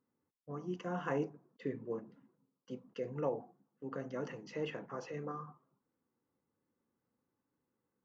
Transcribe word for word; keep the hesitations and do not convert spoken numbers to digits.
我依家喺屯門蝶景路，附近有停車場泊車嗎